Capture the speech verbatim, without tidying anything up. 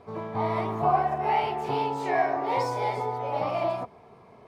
And fourth grade teacher, Missus Bickett.